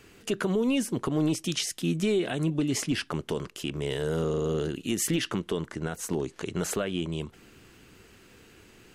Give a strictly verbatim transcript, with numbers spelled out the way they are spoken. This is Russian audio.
Коммунизм, коммунистические идеи, они были слишком тонкими, и слишком тонкой наслойкой, наслоением.